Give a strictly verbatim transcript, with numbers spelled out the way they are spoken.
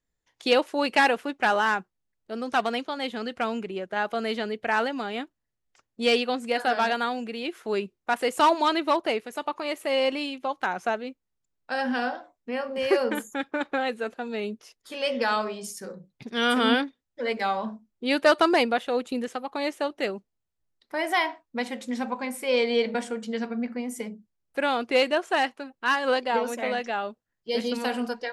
Que eu fui, cara, eu fui pra lá, eu não tava nem planejando ir pra Hungria, tava planejando ir pra Alemanha. E aí consegui essa vaga Aham. na Hungria e fui. Passei só um ano e voltei. Foi só pra conhecer ele e voltar, sabe? Aham. Meu Deus, Exatamente. que legal isso. Isso é muito Aham. legal. E o teu também, baixou o Tinder só pra conhecer o teu. Pois é, baixou o Tinder só pra conhecer ele, e ele baixou o Tinder só pra me conhecer. Pronto, e aí deu certo. Ah, legal, Deu muito certo. legal. E a gente tá Costuma... junto até